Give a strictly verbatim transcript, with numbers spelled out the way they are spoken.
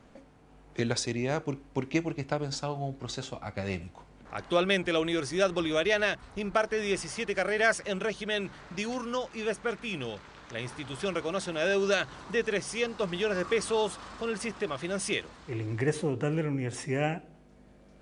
en la seriedad. ¿Por, ¿Por qué? Porque está pensado como un proceso académico. Actualmente la Universidad Bolivariana imparte diecisiete carreras en régimen diurno y vespertino. La institución reconoce una deuda de trescientos millones de pesos con el sistema financiero. El ingreso total de la universidad